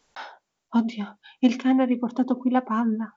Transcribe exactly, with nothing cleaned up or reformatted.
Oddio, il cane ha riportato qui la palla.